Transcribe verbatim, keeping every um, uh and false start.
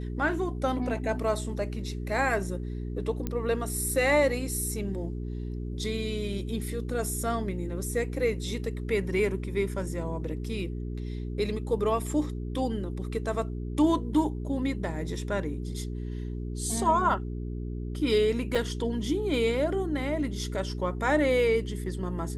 Mas voltando para cá, para o assunto aqui de casa, eu tô com um problema seríssimo de infiltração, menina. Você acredita que o pedreiro que veio fazer a obra aqui, ele me cobrou uma fortuna, porque estava tudo com umidade as paredes. Só que ele gastou um dinheiro, né? Ele descascou a parede, fez uma massa